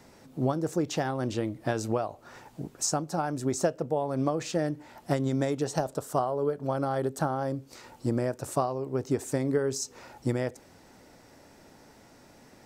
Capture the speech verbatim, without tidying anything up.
wonderfully challenging as well. Sometimes we set the ball in motion and you may just have to follow it one eye at a time. You may have to follow it with your fingers. You may have to